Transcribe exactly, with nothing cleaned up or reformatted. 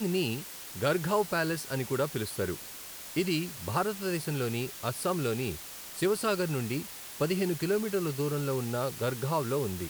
దీనిని గర్హ్గావ్ ప్యాలెస్ అని కూడా పిలుస్తారు, ఇది భారతదేశంలోని అస్సాంలోని శివసాగర్ నుండి పదిహేను కిలోమీటర్ల దూరంలో ఉన్న గర్హ్గావ్లో ఉంది.